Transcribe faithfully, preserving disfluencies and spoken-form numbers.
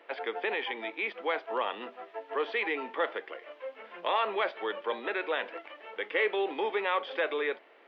task of finishing the east-west run proceeding perfectly. On westward from mid-Atlantic, the cable moving out steadily at